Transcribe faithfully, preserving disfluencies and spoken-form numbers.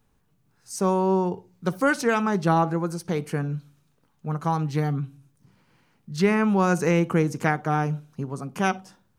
So the first year on my job, there was this patron. I want to call him Jim. Jim was a crazy cat guy. He wasn't kept.